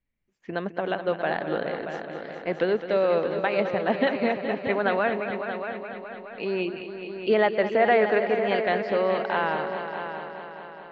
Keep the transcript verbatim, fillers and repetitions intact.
Si no me está hablando para lo del el producto, váyase a la segunda guardia. Y, y en la tercera yo creo que ni alcanzó a